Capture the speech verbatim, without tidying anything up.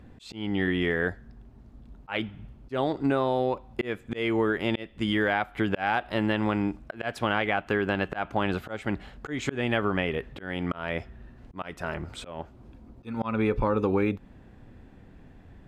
senior year. I don't know if they were in it the year after that, and then when that's when I got there. Then at that point as a freshman, pretty sure they never made it during my my time. So didn't want to be a part of the Wade.